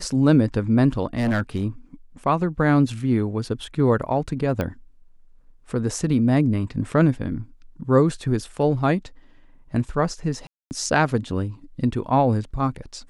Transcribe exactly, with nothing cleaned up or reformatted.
This limit of mental anarchy, Father Brown's view was obscured altogether, for the city magnate in front of him rose to his full height and thrust his hands savagely into all his pockets.